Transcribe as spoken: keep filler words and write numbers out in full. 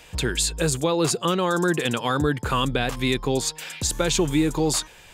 as well as unarmored and armored combat vehicles, special vehicles,